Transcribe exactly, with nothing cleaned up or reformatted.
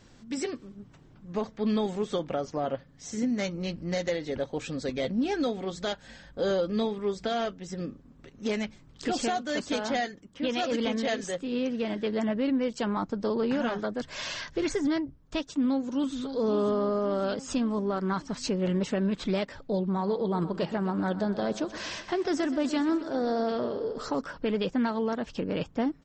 Bizim bax bu Novruz obrazları sizin nə, nə, nə dərəcədə xoşunuza gəlir? Niyə Novruzda e, Novruzda bizim yəni Kösadır, keçəl, yenə evlənmək istəyir, yenə də evlənə bilmir, cəmaatı dolu yoraldadır. Bilirsiniz, mən tək Novruz ə, simvollarına artıq çevrilmiş və mütləq olmalı olan bu qəhrəmanlardan daha çox, həm də Azərbaycanın ə, xalq, belə deyək də, nağıllara fikir verək də.